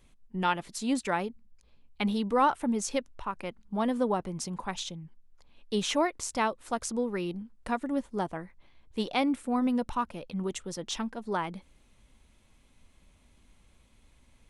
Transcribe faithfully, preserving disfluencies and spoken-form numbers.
Not if it's used right. And he brought from his hip pocket one of the weapons in question. A short, stout, flexible reed, covered with leather, the end forming a pocket in which was a chunk of lead.